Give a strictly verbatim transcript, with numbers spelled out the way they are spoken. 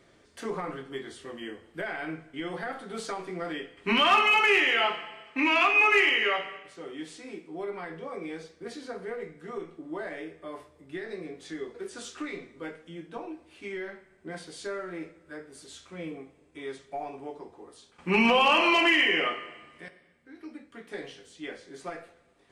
two hundred meters from you. Then you have to do something like it. Mamma mia! Mamma mia! So you see, what am I doing is, this is a very good way of getting into, it's a scream, but you don't hear necessarily that this scream is on vocal cords. Mamma mia! A little bit pretentious, yes. It's like,